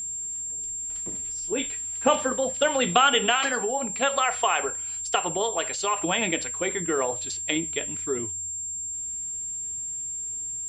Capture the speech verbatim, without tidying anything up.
Sleek, comfortable, thermally bonded, non-interwoven Kevlar fiber. Stop a bullet like a soft wing against a Quaker girl. Just ain't getting through.